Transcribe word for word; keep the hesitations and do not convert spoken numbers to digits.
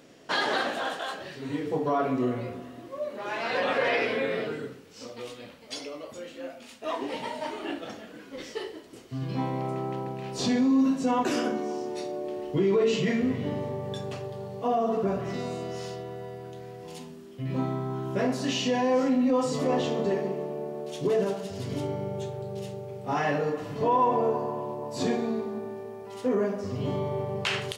The beautiful bride and groom. Bride and groom. I'm not finished yet. To the Thompsons, we wish you all the best. Thanks for sharing your special day with us. I look forward to the rest.